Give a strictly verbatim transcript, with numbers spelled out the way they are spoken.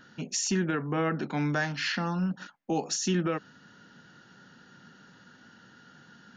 Silver Bird Convention o Silver